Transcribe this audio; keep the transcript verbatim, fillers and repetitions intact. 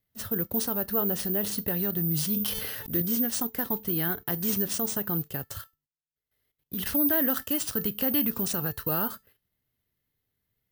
le Conservatoire national supérieur de musique de dix-neuf cent quarante et un à dix-neuf cent cinquante-quatre. Il fonda l'Orchestre des cadets du Conservatoire